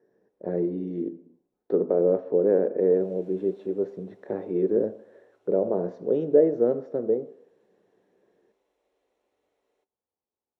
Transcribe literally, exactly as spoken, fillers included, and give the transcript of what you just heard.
Aí, toda parada lá fora é um objetivo assim de carreira grau máximo. E em dez anos também,